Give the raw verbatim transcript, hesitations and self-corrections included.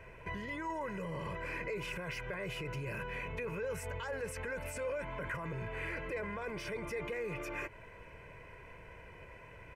Juno, ich verspreche dir, du wirst alles Glück zurückbekommen. Der Mann schenkt dir Geld.